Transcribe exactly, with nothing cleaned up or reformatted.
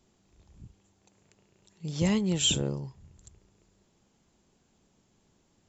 я не жил